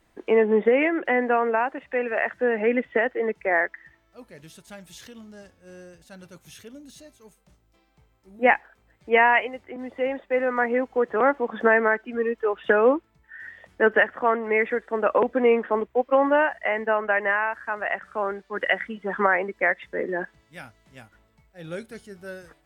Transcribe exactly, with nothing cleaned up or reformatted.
In het museum en dan later spelen we echt een hele set in de kerk. Oké, okay, dus dat zijn verschillende, uh, zijn dat ook verschillende sets? Of? Ja. ja, in het, in het museum spelen we maar heel kort hoor, volgens mij maar tien minuten of zo. Dat is echt gewoon meer een soort van de opening van de popronde. En dan daarna gaan we echt gewoon voor het echi zeg maar in de kerk spelen. Ja, ja. Hey, leuk dat je de,